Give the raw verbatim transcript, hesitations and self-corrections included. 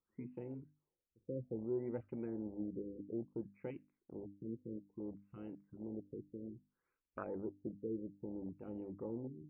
pre-sales. First, I really recommend reading Awkward Traits, or something called Science of Meditation by Richard Davidson and Daniel Goleman.